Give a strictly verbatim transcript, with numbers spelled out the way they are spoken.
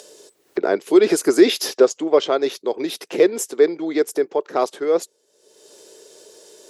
Ein fröhliches Gesicht, das du wahrscheinlich noch nicht kennst, wenn du jetzt den Podcast hörst.